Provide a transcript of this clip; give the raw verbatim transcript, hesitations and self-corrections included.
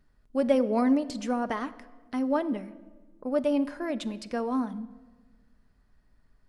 Would they warn me to draw back, I wonder, or would they encourage me to go on?